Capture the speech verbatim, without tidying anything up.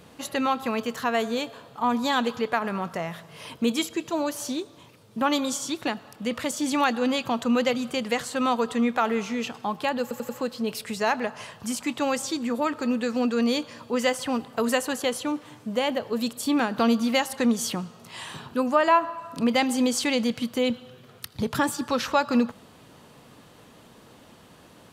ajustements qui ont été travaillés en lien avec les parlementaires. Mais discutons aussi, dans l'hémicycle, des précisions à donner quant aux modalités de versement retenues par le juge en cas de faute inexcusable. Discutons aussi du rôle que nous devons donner aux associations d'aide aux victimes dans les diverses commissions. Donc voilà, mesdames et messieurs les députés, les principaux choix que nous